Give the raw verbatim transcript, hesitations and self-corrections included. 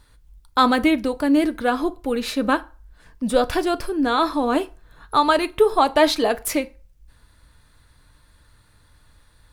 আমাদের দোকানের গ্রাহক পরিষেবা যথাযথ না হওয়ায় আমার একটু হতাশ লাগছে।